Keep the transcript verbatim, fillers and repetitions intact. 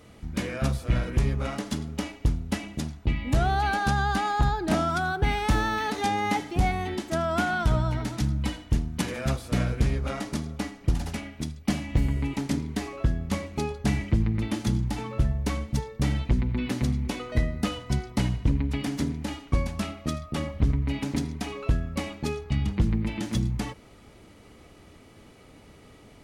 Me hace arriba. No, no me arrepiento. Me hace arriba.